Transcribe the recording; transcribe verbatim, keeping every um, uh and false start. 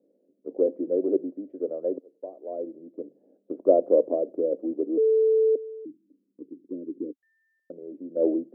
request your neighborhood be featured in our neighborhood spotlight, and you can subscribe to our podcast. We would love to. As you know, we